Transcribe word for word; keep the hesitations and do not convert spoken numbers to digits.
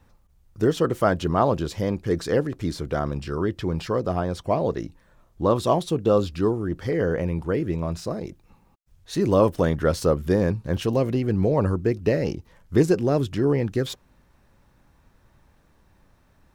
Their certified gemologist handpicks every piece of diamond jewelry to ensure the highest quality. Love's also does jewelry repair and engraving on site. She loved playing dress up then, and she'll love it even more on her big day. Visit Love's Jewelry and Gifts.